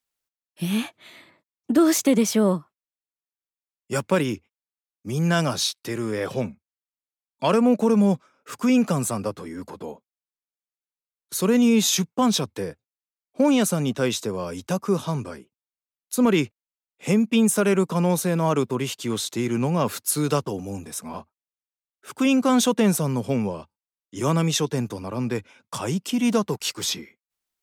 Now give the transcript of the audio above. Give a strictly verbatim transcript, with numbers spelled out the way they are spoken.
え？どうしてでしょう？やっぱりみんなが知ってる絵本、あれもこれも福音館さんだということ。それに出版社って本屋さんに対しては委託販売、つまり返品される可能性のある取引をしているのが普通だと思うんですが、福音館書店さんの本は岩波書店と並んで買い切りだと聞くし。